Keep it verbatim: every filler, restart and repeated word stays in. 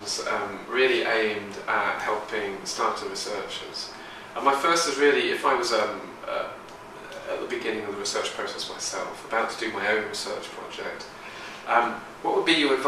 It's um, really aimed at helping starter researchers. And my first is really, if I was um, uh, at the beginning of the research process myself, about to do my own research project, um, what would be your advice?